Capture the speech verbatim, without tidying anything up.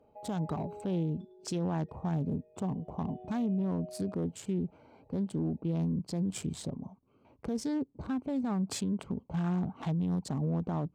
赚稿费接外快的状况，他也没有资格去跟主编争取什么。可是他非常清楚，他还没有掌握到